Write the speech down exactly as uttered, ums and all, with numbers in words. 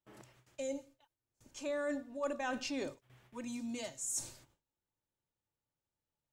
And Karen, what about you? What do you miss?